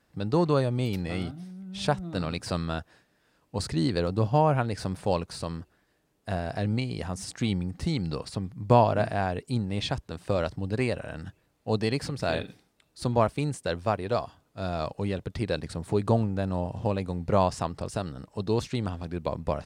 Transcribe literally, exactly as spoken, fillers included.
Men då då är jag med inne i chatten och liksom och skriver, och då har han liksom folk som eh, är med i hans streamingteam då, som bara är inne i chatten för att moderera den. Och det är liksom så här, som bara finns där varje dag uh, och hjälper till att liksom få igång den och hålla igång bra samtalsämnen. Och då streamar han faktiskt bara, bara